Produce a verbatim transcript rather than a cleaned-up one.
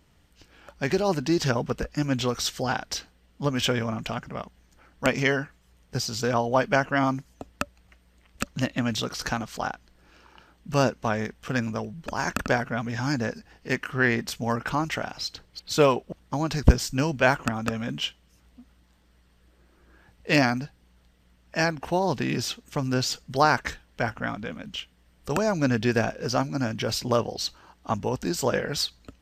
I get all the detail, but the image looks flat. Let me show you what I'm talking about. Right here, this is the all white background. The image looks kind of flat. But by putting the black background behind it, it creates more contrast. So I want to take this no background image and add qualities from this black background image. The way I'm going to do that is I'm going to adjust levels on both these layers.